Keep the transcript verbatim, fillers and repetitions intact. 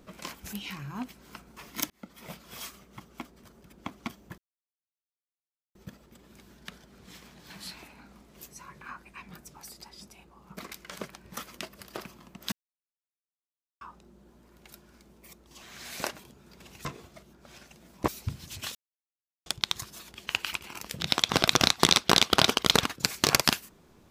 we have sorry, okay, I'm not supposed to touch the table.